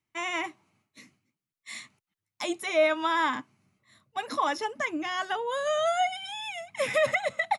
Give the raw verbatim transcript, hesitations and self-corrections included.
แอไอ้เจมส์อะมันขอฉันแต่งงานแล้วเว้ย